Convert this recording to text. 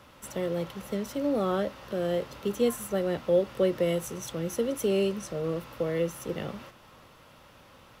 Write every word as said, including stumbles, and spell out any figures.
Started liking Seventeen a lot, but B T S is like my old boy band since twenty seventeen, so of course, you know,